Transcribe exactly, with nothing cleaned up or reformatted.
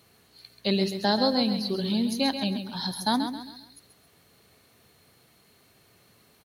El estado de insurgencia en Assam